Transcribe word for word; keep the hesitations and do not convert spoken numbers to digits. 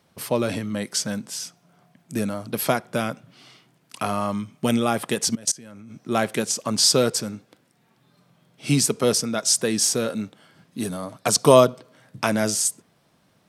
follow him makes sense. You know, the fact that um, when life gets messy and life gets uncertain, he's the person that stays certain, you know, as God and as